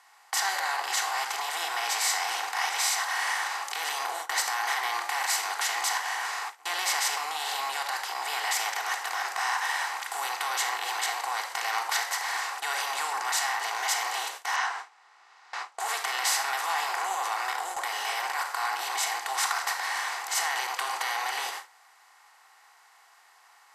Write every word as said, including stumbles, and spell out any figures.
Sairaan isoäitini viimeisissä elinpäivissä elin uudestaan hänen kärsimyksensä ja lisäsin niihin jotakin vielä sietämättömämpää kuin toisen ihmisen koettelemukset, joihin julma säälimme sen liittää. Kuvitellessamme vain luovamme uudelleen rakkaan ihmisen tuskat, säälin tunteemme liittää.